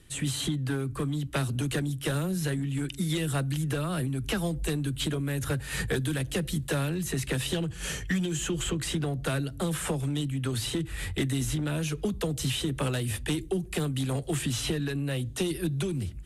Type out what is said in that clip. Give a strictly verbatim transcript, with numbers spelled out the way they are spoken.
Suicide commis par deux kamikazes a eu lieu hier à Blida, à une quarantaine de kilomètres de la capitale. C'est ce qu'affirme une source occidentale informée du dossier et des images authentifiées par l'A F P. Aucun bilan officiel n'a été donné.